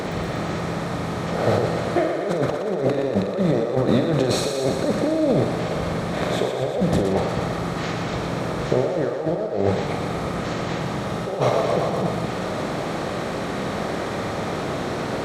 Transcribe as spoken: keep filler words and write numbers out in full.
You're just saying, pick me. So I had to. So now you're all mine.